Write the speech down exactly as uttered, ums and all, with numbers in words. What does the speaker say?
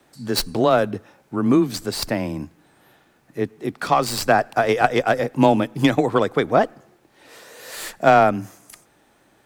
this blood removes the stain. It, it causes that I, I, I moment, you know, where we're like, wait, what? Um,